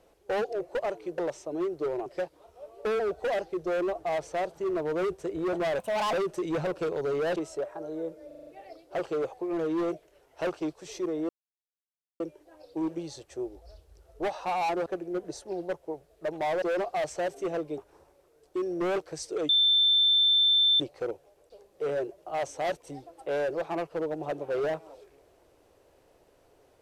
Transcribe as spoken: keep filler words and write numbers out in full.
oo uu ku arki la sameyn doono oo uu ku arki doono aasaartii nabadeynta iyo maaraynta iyo halkay odayaashii seexanayeen halkay wax ku cunayeen halkay ku shirayeen uu dhiisa joogo waxa aan ka dhigno dhismuhu markuu dhamaado doono aasaartii halkay in meel kasto ay karo een aasaartii een waxaan halkan uga mahadnaqayaa